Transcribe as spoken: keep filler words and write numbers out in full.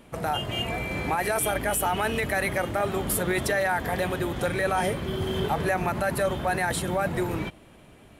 माझ्यासारखा सामान्य कार्यकर्ता लोकसभेच्या या आखाड्यामध्ये उतरलेला आहे. आपल्या मताच्या रूपाने आशीर्वाद देऊन